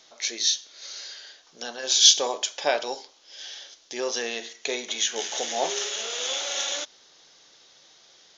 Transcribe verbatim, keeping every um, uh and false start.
batteries. And then as I start to pedal, the other gauges will come on.